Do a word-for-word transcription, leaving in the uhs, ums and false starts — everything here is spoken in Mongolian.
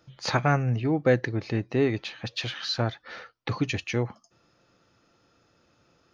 Цагаан нь юу байдаг билээ дээ гэж хачирхсаар дөхөж очив.